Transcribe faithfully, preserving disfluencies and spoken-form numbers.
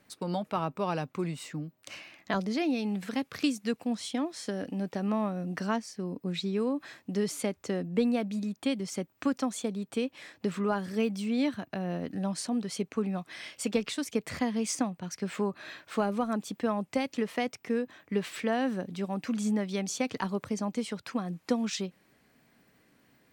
en ce moment par rapport à la pollution? Alors déjà, il y a une vraie prise de conscience, notamment grâce au, au J O, de cette baignabilité, de cette potentialité de vouloir réduire euh, l'ensemble de ces polluants. C'est quelque chose qui est très récent, parce qu'il faut, faut avoir un petit peu en tête le fait que le fleuve, durant tout le dix-neuvième siècle, a représenté surtout un danger